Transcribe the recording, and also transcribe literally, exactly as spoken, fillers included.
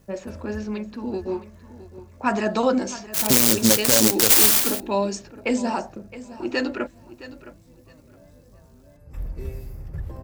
Essas coisas muito quadradonas, sabe? Eu entendo o propósito. Exato. Entendo o propósito.